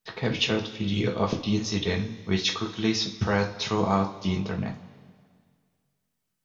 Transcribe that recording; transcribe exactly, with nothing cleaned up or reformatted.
It captured video of the incident, which quickly spread throughout the internet.